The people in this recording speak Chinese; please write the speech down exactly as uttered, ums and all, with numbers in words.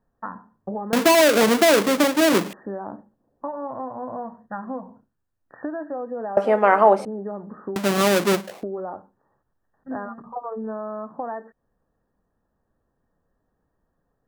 啊，我们在我们在我对象店里吃啊。哦哦哦哦哦，然后吃的时候就聊天嘛，然后我心里就很不舒服，然后我就哭了。然后呢，后来